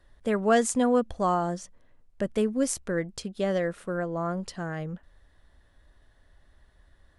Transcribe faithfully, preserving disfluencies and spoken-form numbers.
There was no applause, but they whispered together for a long time.